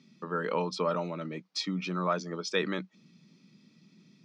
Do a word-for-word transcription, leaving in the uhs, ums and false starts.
very old, so I don't want to make too generalizing of a statement.